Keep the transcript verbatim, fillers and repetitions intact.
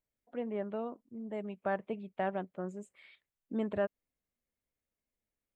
aprendiendo de mi parte guitarra, entonces mientras